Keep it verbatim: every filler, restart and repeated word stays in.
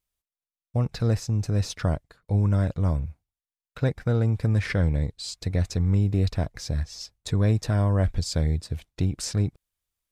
Want to listen to this track all night long? Click the link in the show notes to get immediate access to eight hour episodes of Deep Sleep